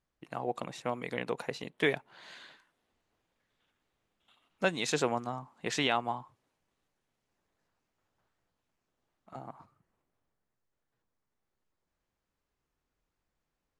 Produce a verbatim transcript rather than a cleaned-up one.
然后我可能希望每个人都开心。对呀，那你是什么呢？也是一样吗？啊，